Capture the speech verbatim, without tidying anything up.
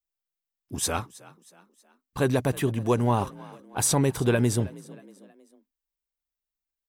Où ça? Près de la pâture du Bois Noir, à cent mètres de la maison.